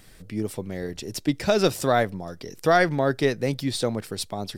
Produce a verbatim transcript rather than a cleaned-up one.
Beautiful marriage. It's because of Thrive Market. Thrive Market, thank you so much for sponsoring